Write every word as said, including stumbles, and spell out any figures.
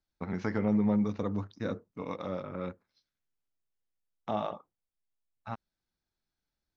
Mi sa che è una domanda trabocchetto. Eh, ah,